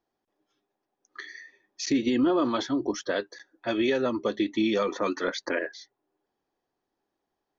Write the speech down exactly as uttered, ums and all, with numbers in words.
Si llimava massa un costat, havia d'empetitir els altres tres.